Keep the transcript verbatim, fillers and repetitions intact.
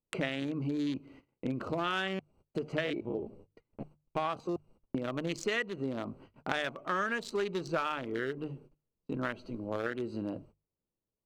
came, he inclined the table, apostles him, and he said to them, I have earnestly desired, interesting word, isn't it?